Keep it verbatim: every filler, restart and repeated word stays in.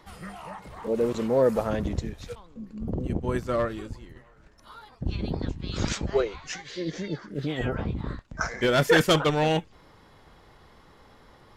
Well, there was a Mora behind you too. So. Your boy Zarya's here. Wait. Did I say something wrong?